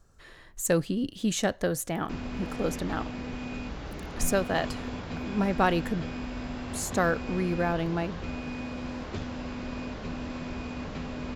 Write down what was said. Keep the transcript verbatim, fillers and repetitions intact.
So he, he shut those down. He closed them out so that my body could start rerouting my